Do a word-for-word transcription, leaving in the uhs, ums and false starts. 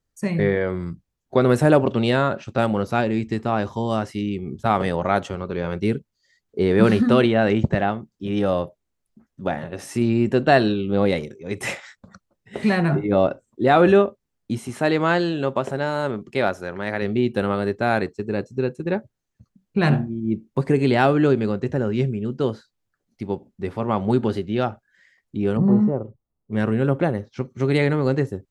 Sí. Em, Cuando me sale la oportunidad, yo estaba en Buenos Aires, ¿viste? Estaba de joda, así, estaba medio borracho, no te lo voy a mentir. Eh, veo una historia de Instagram y digo, bueno, sí, total, me voy a ir, digo, ¿viste? Y Claro. digo, le hablo y si sale mal, no pasa nada, me- ¿qué va a hacer? Me va a dejar en visto, no me va a contestar, etcétera, etcétera, etcétera. Claro. Y pues cree que le hablo y me contesta a los diez minutos, tipo, de forma muy positiva. Y digo, no puede Mm. ser, me arruinó los planes. Yo, yo quería que no me conteste.